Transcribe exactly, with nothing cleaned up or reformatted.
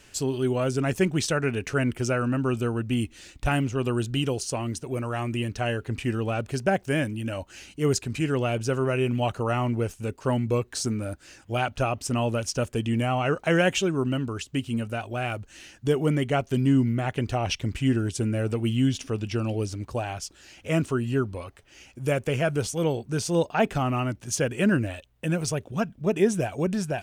Absolutely was. And I think we started a trend because I remember there would be times where there was Beatles songs that went around the entire computer lab. Because back then, you know, it was computer labs. Everybody didn't walk around with the Chromebooks and the laptops and all that stuff they do now. I, I actually remember, speaking of that lab, that when they got the new Macintosh computers in there that we used for the journalism class and for yearbook, that they had this little this little icon on it that said internet. And it was like, what? What is that? What does that